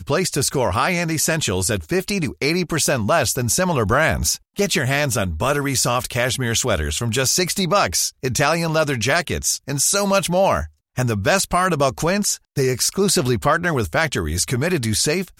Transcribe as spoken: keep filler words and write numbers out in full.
place to score high-end essentials at fifty to eighty percent less than similar brands. Get your hands on buttery soft cashmere sweaters from just sixty bucks, Italian leather jackets, and so much more. And the best part about Quince, they exclusively partner with factories committed to safe,